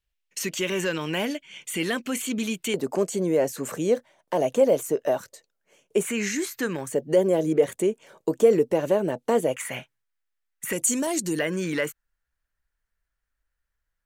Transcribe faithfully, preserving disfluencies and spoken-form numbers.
Ce qui résonne en elle, c'est l'impossibilité de continuer à souffrir à laquelle elle se heurte. Et c'est justement cette dernière liberté auquel le pervers n'a pas accès. Cette image de l'annihilation